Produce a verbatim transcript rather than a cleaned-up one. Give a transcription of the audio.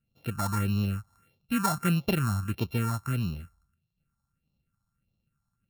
kepadanya tidak akan pernah dikecewakannya.